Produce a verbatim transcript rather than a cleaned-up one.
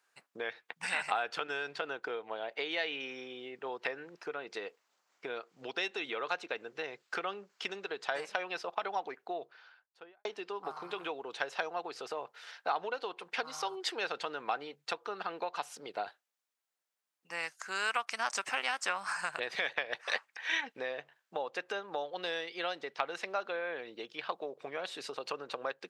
네. 아 저는 저는 그 뭐야 에이아이로 된 그런 이제 그 모델들 여러 가지가 있는데 그런 기능들을 잘 네. 사용해서 활용하고 있고 저희 아이들도 뭐 아. 긍정적으로 잘 사용하고 있어서 아무래도 좀 아. 편의성 측면에서 저는 많이 접근한 것 같습니다. 네. 그렇긴 하죠. 편리하죠. 네네. 네. 뭐 어쨌든 뭐 오늘 이런 이제 다른 생각을 얘기하고 공유할 수 있어서 저는 정말 뜻깊